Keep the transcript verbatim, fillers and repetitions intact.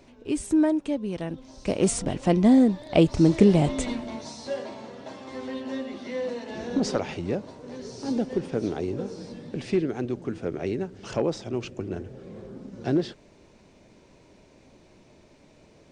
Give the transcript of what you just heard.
اسما كبيرا كاسم الفنان أيتمن كلات. مسرحية عندها كلفة معينة، الفيلم عنده كلفة معينة، الخواص احنا واش قلنا له أنا